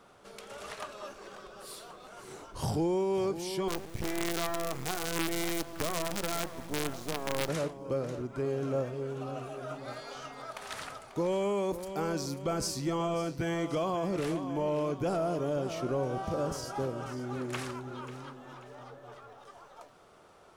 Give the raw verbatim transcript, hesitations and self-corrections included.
خوب شد پیراهنی دارد گذارد بر دلم، گفت از بس یادگار مادرش را پس دهید.